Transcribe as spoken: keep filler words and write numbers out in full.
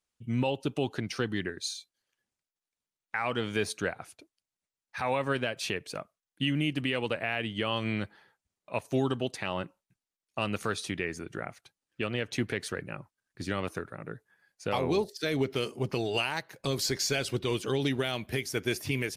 multiple contributors out of this draft, however that shapes up. You need to be able to add young, affordable talent on the first two days of the draft. You only have two picks right now because you don't have a third rounder. So I will say with the with the lack of success with those early round picks that this team has